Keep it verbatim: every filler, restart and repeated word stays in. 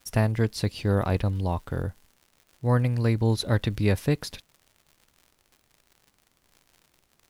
Standard Secure Item Locker. Warning labels are to be affixed